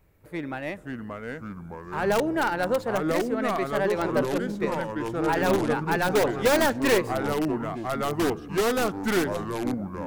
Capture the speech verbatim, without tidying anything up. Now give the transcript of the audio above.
Filman, ¿eh? Filman, ¿eh? A la una, a las dos, a las tres se van a empezar a levantarse ustedes. A la una, a las dos y a las tres. A la una, a las dos y a las tres. A la una.